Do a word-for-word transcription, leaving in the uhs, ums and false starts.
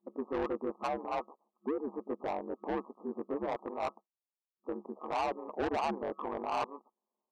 Episode gefallen hat, geben Sie bitte eine positive Bewertung ab. Wenn Sie Fragen oder Anmerkungen haben,